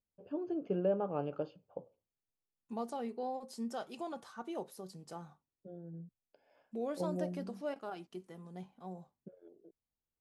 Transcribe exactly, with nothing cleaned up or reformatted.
평생 딜레마가 아닐까 싶어. 맞아, 이거 진짜, 이거는 답이 없어, 진짜. 음, 뭘 너무, 선택해도 후회가 있기 때문에, 어.